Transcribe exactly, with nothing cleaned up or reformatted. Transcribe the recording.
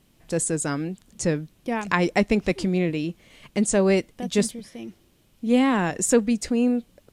skepticism to, yeah. I, I think, the community. And so it That's just, interesting. Yeah. So between